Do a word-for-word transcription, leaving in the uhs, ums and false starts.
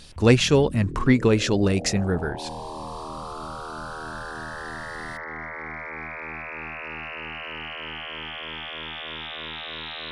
Glacial and preglacial lakes and rivers.